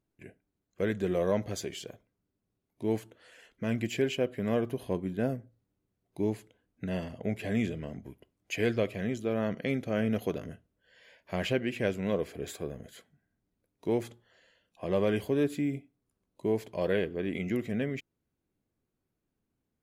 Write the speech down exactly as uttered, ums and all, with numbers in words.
ولی دلارام پسش زد. گفت من که چهل شب کنار تو خوابیدم. گفت نه، اون کنیز من بود. چهل تا کنیز دارم، این تا این خودمه. هر شب یکی از اونا رو فرستادمت. گفت حالا ولی خودتی؟ گفت آره، ولی اینجور که نمیشه.